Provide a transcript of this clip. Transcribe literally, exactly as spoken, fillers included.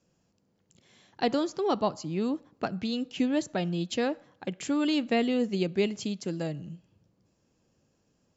I don't know about you, but being curious by nature I truly value the ability to learn